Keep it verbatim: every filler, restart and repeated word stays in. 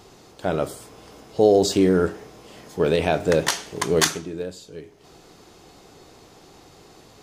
kind of holes here where they have the, where you can do this. So